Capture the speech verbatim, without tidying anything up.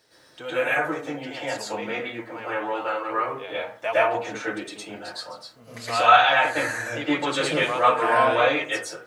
Doing, Doing everything you can, so maybe you can play a role down the road. Yeah, that, that will contribute to team excellence. Mm-hmm. So I, I think people just get rubbed the wrong way. It's